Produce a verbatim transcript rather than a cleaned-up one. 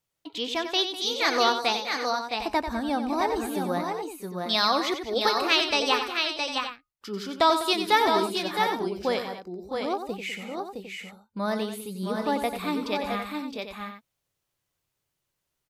直升飞机上落飞，他的朋友莫里斯问：“牛是不会开的呀，开的呀。”只是到现在为止还不会。罗菲说。莫里斯疑惑地看着他，看着他。